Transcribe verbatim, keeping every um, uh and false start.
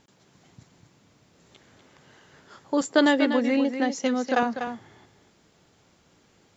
установи будильник на семь утра